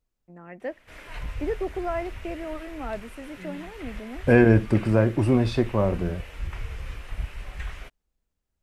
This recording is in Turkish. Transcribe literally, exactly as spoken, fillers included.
oynardık. Bir de dokuz aylık diye bir oyun vardı. Siz hiç oynar mıydınız? Evet, dokuz ay uzun eşek vardı.